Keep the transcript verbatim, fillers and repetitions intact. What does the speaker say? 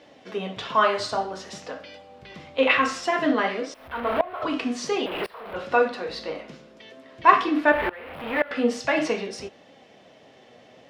the entire solar system. It has seven layers, and the one that we can see is called the photosphere. Back in February, the European Space Agency